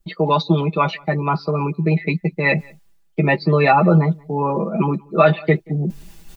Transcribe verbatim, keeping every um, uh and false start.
que eu gosto muito, eu acho que a animação é muito bem feita, que é Kimetsu no Yaiba, né? Tipo, é muito, eu acho que é, tipo,